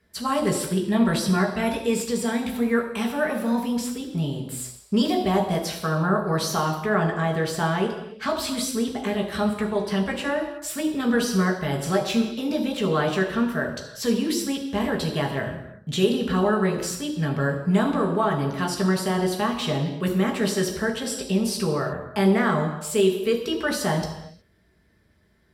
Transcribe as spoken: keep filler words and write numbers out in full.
That's why the Sleep Number Smart Bed is designed for your ever-evolving sleep needs. Need a bed that's firmer or softer on either side? Helps you sleep at a comfortable temperature? Sleep Number Smart Beds let you individualize your comfort, so you sleep better together. J D Power ranks Sleep Number number one in customer satisfaction with mattresses purchased in-store. And now, save fifty percent